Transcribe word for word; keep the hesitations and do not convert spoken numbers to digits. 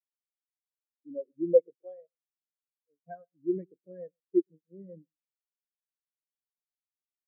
You know, you make a plan, you make a plan to take me in